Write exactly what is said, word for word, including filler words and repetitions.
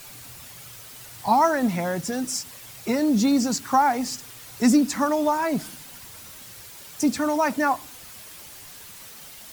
Our inheritance in Jesus Christ is eternal life. It's eternal life. Now,